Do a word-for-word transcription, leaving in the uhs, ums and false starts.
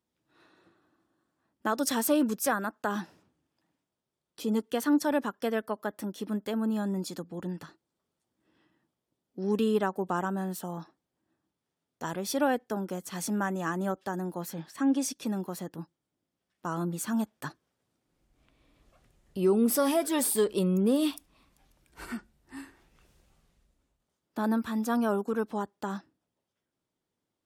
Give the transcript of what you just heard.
나도 자세히 묻지 않았다. 뒤늦게 상처를 받게 될 것 같은 기분 때문이었는지도 모른다. 우리라고 말하면서 나를 싫어했던 게 자신만이 아니었다는 것을 상기시키는 것에도 마음이 상했다. 용서해줄 수 있니? 나는 반장의 얼굴을 보았다.